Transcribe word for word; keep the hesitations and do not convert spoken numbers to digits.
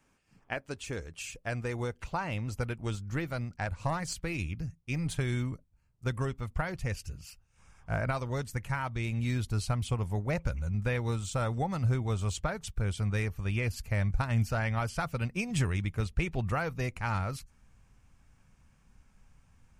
at the church, and there were claims that it was driven at high speed into the group of protesters. Uh, in other words, the car being used as some sort of a weapon. And there was a woman who was a spokesperson there for the Yes campaign saying, I suffered an injury because people drove their cars